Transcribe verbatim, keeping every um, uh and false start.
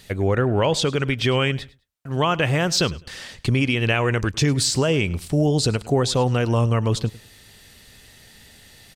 Order. We're also going to be joined by Rhonda Handsome, comedian in hour number two, Slaying Fools, and of course, all night long, our most